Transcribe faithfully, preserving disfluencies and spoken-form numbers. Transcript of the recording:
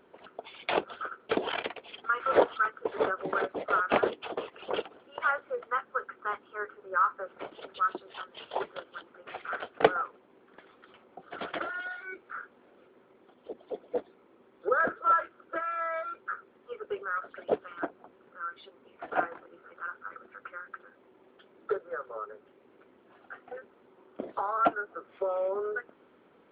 Michael is friends with the Devil Wears Prada. He has his Netflix sent here to the office and he watches on the computers when things are slow. Steak! Where's my steak? He's a big Meryl Streep fan, so I shouldn't be surprised that he's identified with her character. Give me a moment. On the phone.